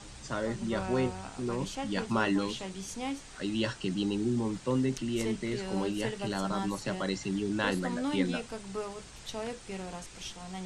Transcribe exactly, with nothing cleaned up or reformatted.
¿sabes? Días buenos, Могла пообещать días ей больше malos. объяснять. Hay días que vienen un montón de Цель, clientes, como э, hay días цель que la verdad no se вакцинации. aparece ni un alma Просто en la tienda. многие, как бы, вот человек первый раз пришла, она